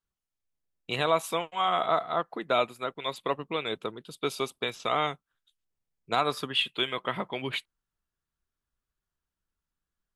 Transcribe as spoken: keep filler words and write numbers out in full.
Em relação a, a- a cuidados, né, com o nosso próprio planeta. Muitas pessoas pensam, ah, nada substitui meu carro a combustão.